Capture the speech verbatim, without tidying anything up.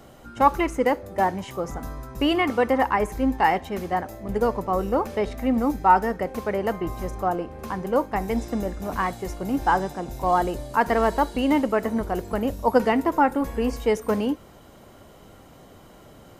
Chocolate syrup garnish కోసం. Peanut butter ice cream తయారు చేసే విధానం. ముందుగా ఒక బౌల్లో ఫ్రెష్ క్రీమ్ ను బాగా గట్టిపడేలా బీట్ చేసుకోవాలి. అందులో కండెన్స్డ్ మిల్క్ ను యాడ్ చేసుకుని బాగా కలుపుకోవాలి. ఆ తర్వాత పీనట్ బటర్ ను కలుపుకొని ఒక గంట పాటు ఫ్రీజ్ చేసుకొని